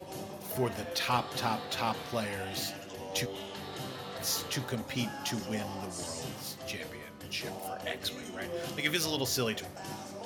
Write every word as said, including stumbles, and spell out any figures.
for the top, top, top players to to compete to win the World's Championship for X-Wing, right? Like, it feels a little silly to